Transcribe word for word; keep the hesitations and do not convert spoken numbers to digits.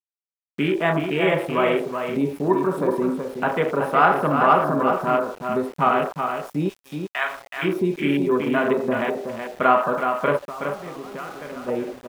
P M K S Y ਦੀ food processing ਅਤੇ ਪ੍ਰਸਾਰ ਸੰਭਾਲ ਸਮਰੱਥਾ ਵਿਸਥਾਰ ਸੀ ਈ ਐਮ ਈ ਸੀ ਪੀ ਯੋਜਨਾ ਦੇ ਤਹਿਤ ਪ੍ਰਾਪਤ ਪ੍ਰਸਤਾਵ ਦੇ ਵਿਚਾਰ ਕਰਨ ਲਈ